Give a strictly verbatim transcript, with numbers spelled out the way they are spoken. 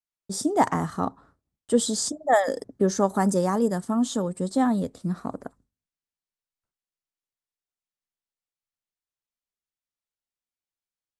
新的爱好，就是新的，比如说缓解压力的方式，我觉得这样也挺好的。